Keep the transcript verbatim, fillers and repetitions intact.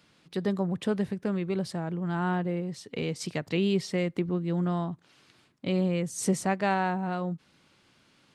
Yo tengo muchos defectos en mi piel, o sea, lunares, eh, cicatrices, tipo que uno eh, se saca un